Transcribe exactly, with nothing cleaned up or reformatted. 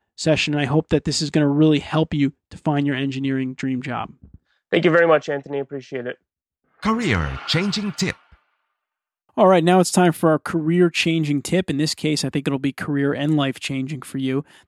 session. I hope that this is going to really help you to find your engineering dream job. Thank you very much, Anthony. Appreciate it. Career-changing tip. All right, now it's time for our career-changing tip. In this case, I think it'll be career and life-changing for you.